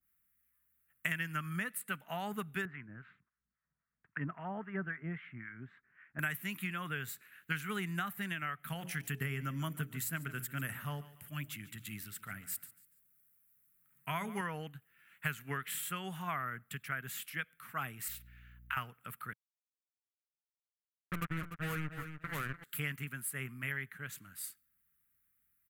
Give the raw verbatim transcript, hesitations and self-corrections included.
And in the midst of all the busyness and all the other issues, and I think you know there's, there's really nothing in our culture today in the month of December that's going to help point you to Jesus Christ. Our world has worked so hard to try to strip Christ out of Christmas. Some of the employees can't even say Merry Christmas